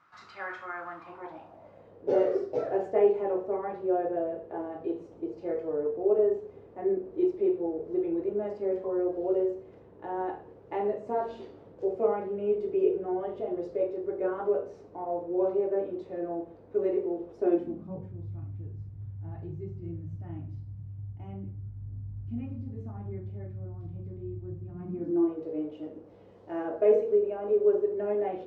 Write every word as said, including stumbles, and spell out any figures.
to territorial integrity, that a state had authority over uh, its, its territorial borders and its people living within those territorial borders, uh, and that such authority needed to be acknowledged and respected regardless of whatever internal political, social, cultural structures uh, existed in the state. And connected to this idea of territorial integrity was the idea of non-intervention. Uh, basically, the idea was that no nation